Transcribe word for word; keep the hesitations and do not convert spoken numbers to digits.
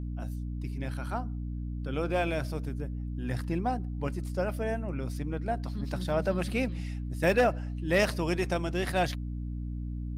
אז תקנה חכם, אתה לא יודע לעשות את זה, לך תלמד, בוא תצטרף אלינו, לעושים נדל"ן, תוכנית הכשרת המשקיעים, בסדר? לך תוריד את המדריך להשקיע.